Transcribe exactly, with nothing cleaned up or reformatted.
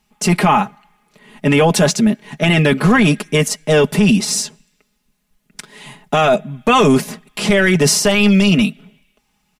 Tikah in the Old Testament. And in the Greek, it's elpis. Uh, both carry the same meaning.